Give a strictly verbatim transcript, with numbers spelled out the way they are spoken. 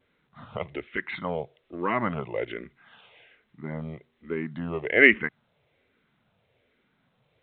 of the fictional Robin Hood legend than they do of anything